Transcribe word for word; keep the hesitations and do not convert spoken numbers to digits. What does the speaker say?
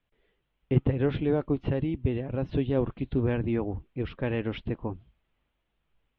Eta erosle bakoitzari bere arrazoia aurkitu behar diogu euskara erosteko.